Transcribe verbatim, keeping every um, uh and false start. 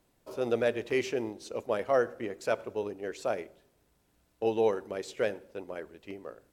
and the meditations of my heart be acceptable in your sight, O Lord, my strength and my Redeemer.